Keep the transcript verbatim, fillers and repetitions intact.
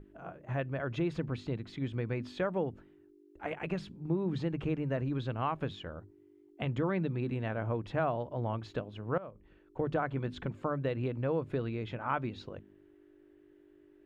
uh, had, or Jason Burstyn, excuse me, made several, I, I guess, moves indicating that he was an officer, and during the meeting at a hotel along Stelzer Road. Court documents confirmed that he had no affiliation, obviously,